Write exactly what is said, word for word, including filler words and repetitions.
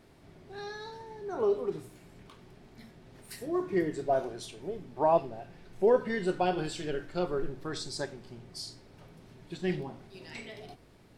Uh, no, what are the four periods of Bible history? Let me broaden that. Four periods of Bible history that are covered in First and Second Kings. Just name one. United.